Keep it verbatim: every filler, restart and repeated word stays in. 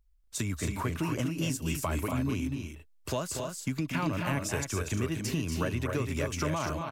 so you can so you quickly, can quickly and easily find what you need. Plus, Plus, you can count on access to a committed team ready to go the extra mile